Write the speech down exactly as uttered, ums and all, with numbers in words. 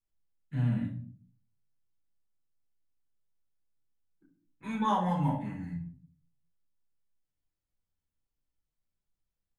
まあまあまあ、うん。